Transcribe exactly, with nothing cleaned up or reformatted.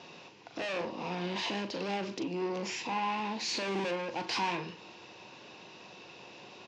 Oh, I had loved you for so long a time.